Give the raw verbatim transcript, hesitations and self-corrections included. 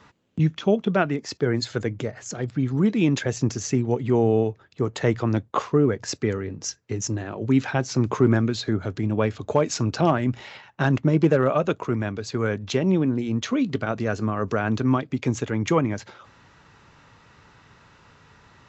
You've talked about the experience for the guests. I'd be really interested to see what your your take on the crew experience is now. We've had some crew members who have been away for quite some time, and maybe there are other crew members who are genuinely intrigued about the Azamara brand and might be considering joining us.